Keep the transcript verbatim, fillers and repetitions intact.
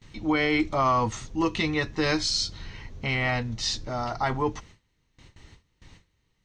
way of looking at this, and uh, I will